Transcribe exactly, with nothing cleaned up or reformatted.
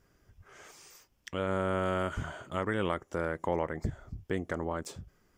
Uh, I really like the coloring, pink and white.